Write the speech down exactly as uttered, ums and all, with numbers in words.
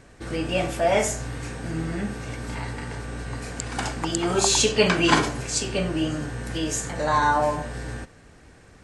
Ingredient first. Mm-hmm. We use chicken wing. Chicken wing is allowed.